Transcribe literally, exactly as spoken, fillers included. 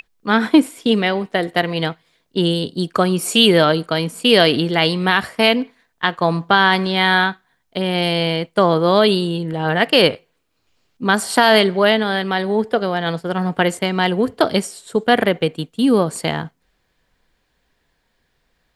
Ay, sí, me gusta el término. Y, y coincido, y coincido. Y la imagen acompaña eh, todo. Y la verdad que más allá del bueno o del mal gusto, que bueno, a nosotros nos parece de mal gusto, es súper repetitivo. O sea,